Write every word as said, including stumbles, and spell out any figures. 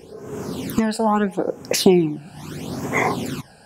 There's a lot of shame.